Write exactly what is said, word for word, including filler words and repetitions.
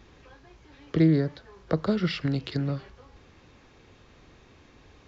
привет покажешь мне кино